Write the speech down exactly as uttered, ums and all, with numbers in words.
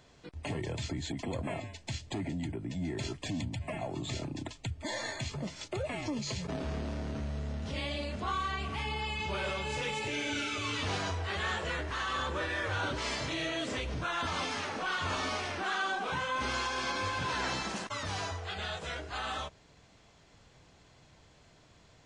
K S P C Club app, taking you to the year two thousand. The Space Station. K Y A twelve sixty. Another hour of music power, power, power. Another hour.